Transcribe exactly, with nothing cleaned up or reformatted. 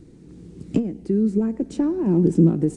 Aunt Du's like a child, his mother